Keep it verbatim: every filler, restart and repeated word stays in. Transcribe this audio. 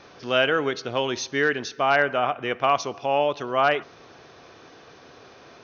letter which the Holy Spirit inspired the, the Apostle Paul to write